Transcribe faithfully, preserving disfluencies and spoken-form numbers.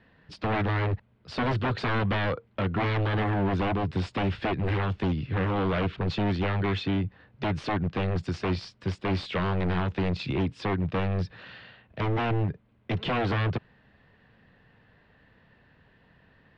storyline. So this book's all about a grandmother who was able to stay fit and healthy her whole life. When she was younger, she did certain things to stay, to stay strong and healthy, and she ate certain things. And then it carries on to